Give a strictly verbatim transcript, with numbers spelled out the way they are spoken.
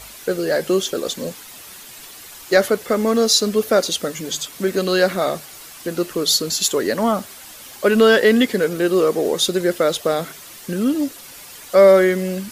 hvad ved jeg, dødsfald og sådan noget. Jeg er for et par måneder siden blevet førtidspensionist, hvilket er noget, jeg har ventet på siden sidste år i januar. Og det er noget, jeg endelig kan nå den lettet op over, så det vil jeg faktisk bare nyde nu. Og øhm,